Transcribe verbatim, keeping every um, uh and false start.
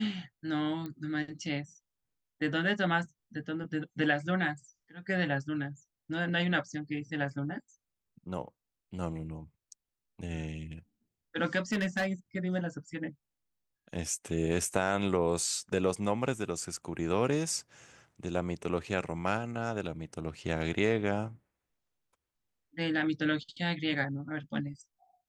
No, no manches. ¿De dónde tomas? ¿De dónde? De, de las lunas. Creo que de las lunas. ¿No, no hay una opción que dice las lunas? No, no, no, no. Eh, ¿Pero qué opciones hay? Es que dime las opciones. este, están los de los nombres de los descubridores, de la mitología romana, de la mitología griega. De la mitología griega, ¿no? A ver, pones.